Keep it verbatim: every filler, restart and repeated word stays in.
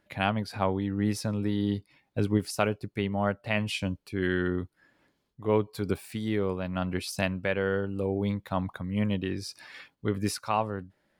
economics, how we recently, as we've started to pay more attention to go to the field and understand better low-income communities, we've discovered